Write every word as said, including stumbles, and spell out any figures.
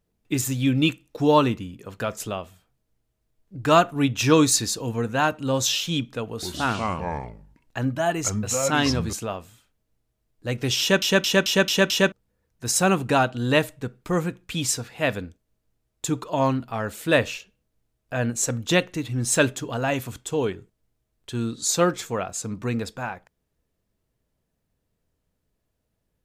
is the unique quality of God's love. God rejoices over that lost sheep that was, was found. found. And that is and a that sign is of His love. Like the shep, shep, shep, shep, shep, shep, the Son of God left the perfect peace of heaven, took on our flesh, and subjected Himself to a life of toil, to search for us and bring us back.